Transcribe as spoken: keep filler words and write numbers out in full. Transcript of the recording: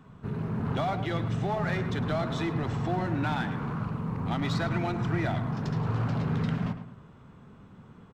Dog yoke four eight to dog zebra four nine. Army seven one three out.